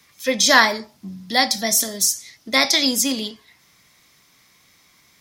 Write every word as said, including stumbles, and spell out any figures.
Fragile blood vessels that are easily